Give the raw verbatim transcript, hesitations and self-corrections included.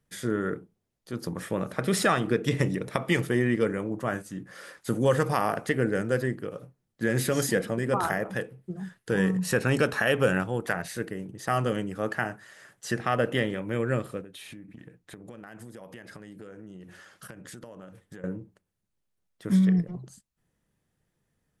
是就怎么说呢？它就像一个电影，它并非是一个人物传记，只不过是把这个人的这个人生写成了一个画了，台本，是吧？对，嗯。写成一个台本，然后展示给你，相当于你和看其他的电影没有任何的区别，只不过男主角变成了一个你很知道的人，就是这个样嗯。子。